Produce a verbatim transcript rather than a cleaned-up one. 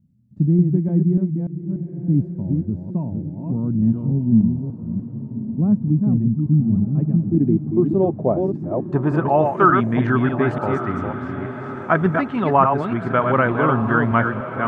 Today's big idea, baseball is a solve for our national wounds. Last weekend in Cleveland, I completed a personal quest to visit all thirty Major League Baseball stadiums. I've been thinking a lot this week about what I learned during my